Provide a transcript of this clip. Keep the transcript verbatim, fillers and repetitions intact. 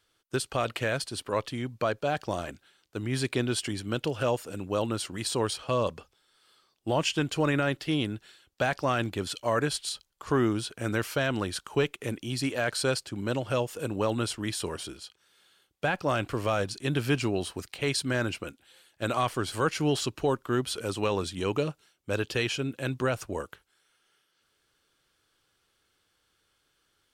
This podcast is brought to you by Backline, the music industry's mental health and wellness resource hub. Launched in twenty nineteen, Backline gives artists, crews, and their families quick and easy access to mental health and wellness resources. Backline provides individuals with case management and offers virtual support groups as well as yoga, meditation, and breath work.